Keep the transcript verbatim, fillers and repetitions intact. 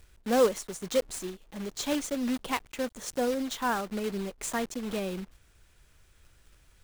Lois was the gypsy, and the chase and recapture of the stolen child made an exciting game.